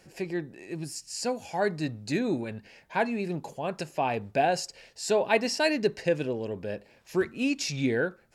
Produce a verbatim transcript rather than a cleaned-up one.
figured it was so hard to do, and how do you even quantify best? So I decided to pivot a little bit. For each year,